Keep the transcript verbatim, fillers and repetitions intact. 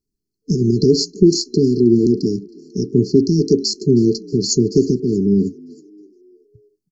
El mateix Crist que ha arribat aquí aprofita aquest poder per sortir cap a la mort.